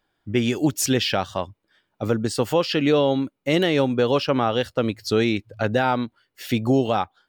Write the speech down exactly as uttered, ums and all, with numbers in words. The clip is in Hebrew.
בייעוץ לשחר. אבל בסופו של יום, אין היום בראש המערכת המקצועית, אדם, פיגורה,